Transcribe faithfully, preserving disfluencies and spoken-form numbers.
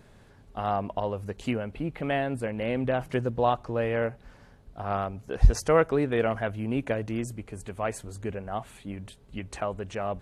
Um, all of the Q M P commands are named after the block layer. Um, the, historically, they don't have unique I Ds because device was good enough. You'd, you'd tell the job